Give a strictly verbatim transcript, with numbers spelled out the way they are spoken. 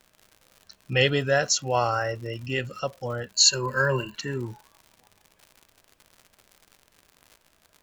Maybe that's why they give up on it so early too.